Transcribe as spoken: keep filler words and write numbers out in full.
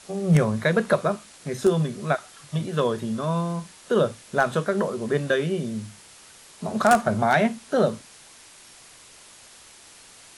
Cũng nhiều cái bất cập lắm. Ngày xưa mình cũng làm Mỹ rồi thì nó tức là làm cho các đội của bên đấy thì nó cũng khá là thoải mái ấy. Tức là